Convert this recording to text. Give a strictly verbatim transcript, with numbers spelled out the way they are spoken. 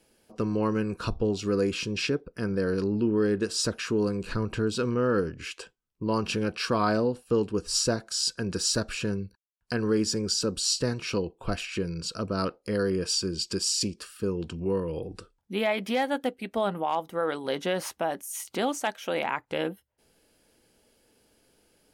The Mormon couple's relationship and their lurid sexual encounters emerged, launching a trial filled with sex and deception and raising substantial questions about Arius's deceit-filled world. The idea that the people involved were religious but still sexually active.